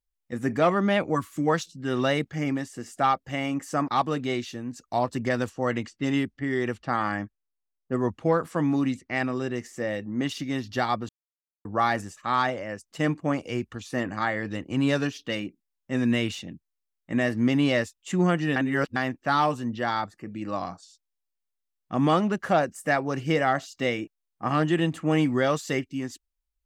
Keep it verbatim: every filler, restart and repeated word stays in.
If the government were forced to delay payments to stop paying some obligations altogether for an extended period of time, the report from Moody's Analytics said Michigan's jobless rate rise as high as ten point eight percent higher than any other state in the nation, and as many as two hundred ninety-nine thousand jobs could be lost. Among the cuts that would hit our state, one hundred twenty rail safety inspectors